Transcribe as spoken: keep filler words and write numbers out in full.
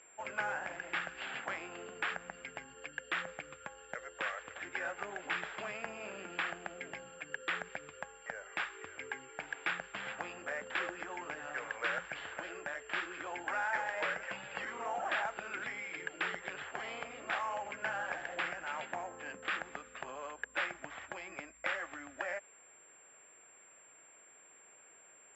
Night swing. Everybody together we swing. Yeah. Swing back to your left, your left. Swing back to your right. You don't have to leave. We can swing all night. When I walked into the club, they were swinging everywhere.